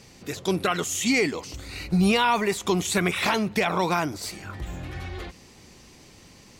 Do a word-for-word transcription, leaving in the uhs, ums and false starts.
contra los cielos, ni hables con semejante arrogancia.